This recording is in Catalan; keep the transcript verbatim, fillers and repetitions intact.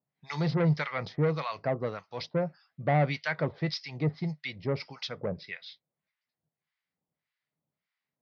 Només la intervenció de l'alcalde d'Amposta va evitar que els fets tinguessin pitjors conseqüències.